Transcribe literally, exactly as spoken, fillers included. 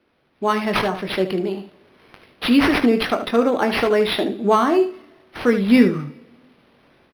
Why hast thou forsaken me? Jesus knew t- total isolation. Why? For you.